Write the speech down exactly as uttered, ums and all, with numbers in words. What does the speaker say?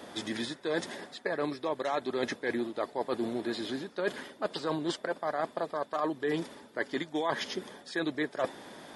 de visitantes. Esperamos dobrar durante o período da Copa do Mundo esses visitantes, mas precisamos nos preparar para tratá-lo bem, para que ele goste, sendo bem tratado.